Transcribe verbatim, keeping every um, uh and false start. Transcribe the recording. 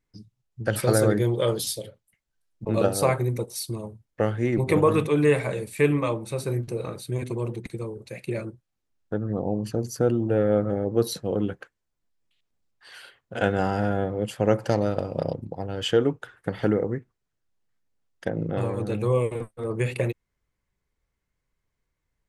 ده مسلسل الحلاوة دي. جامد قوي الصراحه. ده انصحك ان انت تسمعه. رهيب ممكن برضو رهيب. تقول لي ح- فيلم او مسلسل انت سمعته برضو كده وتحكي لي عنه. فيلم أو مسلسل، آه، بص هقولك. أنا اتفرجت على على شيرلوك، كان حلو قوي. كان اه، ده اللي آه، هو بيحكي عن